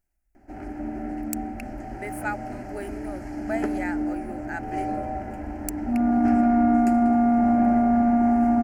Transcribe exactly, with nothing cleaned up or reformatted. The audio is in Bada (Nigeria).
Befakumbuenyo kpeya oyo ableno.